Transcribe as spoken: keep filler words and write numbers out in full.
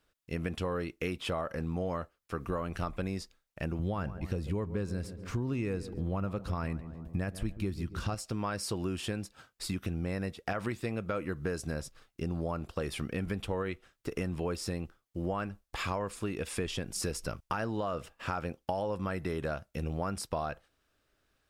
inventory, H R, and more for growing companies. And one, because your business truly is one of a kind, NetSuite gives you customized solutions so you can manage everything about your business in one place, from inventory to invoicing, one powerfully efficient system. I love having all of my data in one spot.